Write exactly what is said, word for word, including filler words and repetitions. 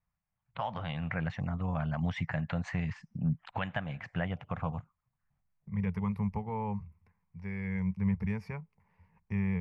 todo en relacionado a la música. Entonces, mm, cuéntame, expláyate, por favor. Mira, te cuento un poco de, de mi experiencia. Eh,